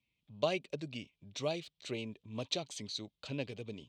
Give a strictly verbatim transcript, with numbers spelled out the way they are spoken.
Bike ꯑꯗꯨꯒꯤ drive train ꯃꯆꯥꯛꯁꯤꯡꯁꯨ ꯈꯟꯅꯒꯗꯕꯅꯤ꯫